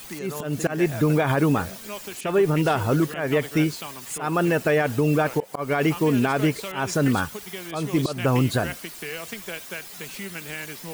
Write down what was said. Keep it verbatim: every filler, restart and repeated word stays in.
सञ्चालित डुङ्गाहरूमा सबैभन्दा हलुका व्यक्ति सामान्यतया डुङ्गाको अगाडिको नाभिक आसनमा पङ्क्तिबद्ध हुन्छन्।